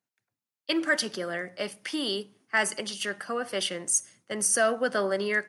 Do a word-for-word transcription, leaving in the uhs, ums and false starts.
In particular, if P has integer coefficients, then so will the linear